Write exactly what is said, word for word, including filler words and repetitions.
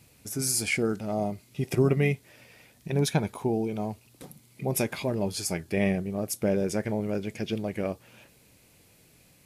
This is a shirt uh, he threw to me, and it was kind of cool, you know. Once I caught it, I was just like, damn, you know, that's badass. I can only imagine catching like a